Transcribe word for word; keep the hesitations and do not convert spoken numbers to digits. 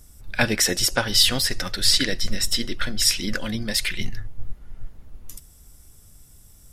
Avec sa disparition s'éteint aussi la dynastie des Přemyslides en ligne masculine.